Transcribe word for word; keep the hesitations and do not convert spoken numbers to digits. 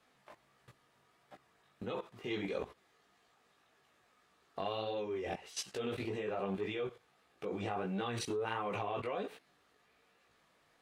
Nope, here we go. Oh yes, don't know if you can hear that on video, but we have a nice loud hard drive.